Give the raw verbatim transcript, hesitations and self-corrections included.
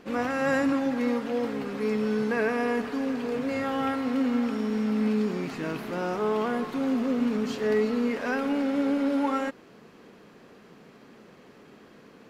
الرحمن بضر لا تغن عني شفاعتهم شيئا